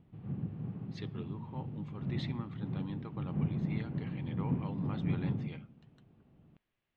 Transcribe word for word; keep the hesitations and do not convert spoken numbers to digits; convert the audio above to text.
Se produjo un fortísimo enfrentamiento con la policía que generó aún más violencia.